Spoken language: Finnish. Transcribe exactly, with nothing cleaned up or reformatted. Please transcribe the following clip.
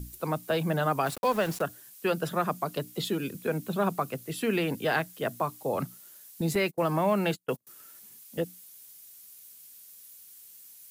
odottamatta ihminen avaisi ovensa, työntäisi rahapaketti, syli, työntäisi rahapaketti syliin ja äkkiä pakoon. Niin se ei kuulemma onnistu. Et